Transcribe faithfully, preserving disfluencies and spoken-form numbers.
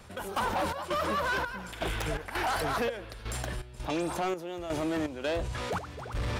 방탄소년단 선배님들의